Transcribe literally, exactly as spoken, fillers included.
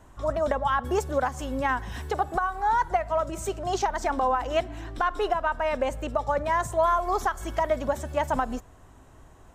Ini udah mau habis durasinya. Cepet banget deh kalau Bisik nih Shahnaz yang bawain. Tapi gak apa-apa ya Besti, pokoknya selalu saksikan dan juga setia sama Bisik.